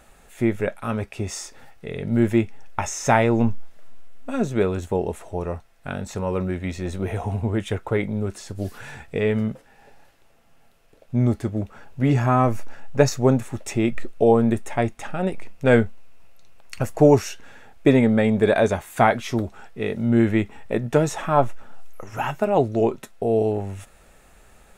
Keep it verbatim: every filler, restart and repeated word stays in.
favourite Amicus uh, movie, Asylum, as well as Vault of Horror and some other movies as well, which are quite noticeable. Um, notable. We have this wonderful take on the Titanic. Now, of course, bearing in mind that it is a factual uh, movie, it does have rather a lot of